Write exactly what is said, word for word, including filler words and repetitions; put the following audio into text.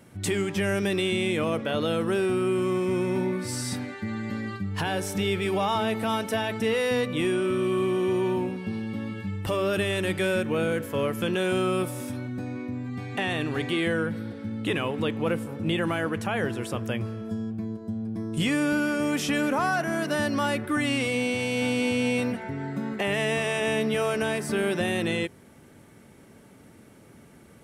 To Germany or Belarus, has Stevie Y contacted you? Put in a good word for Phaneuf and Regeer. You know, like what if Niedermeyer retires or something? You shoot harder than Mike Green, and you're nicer than a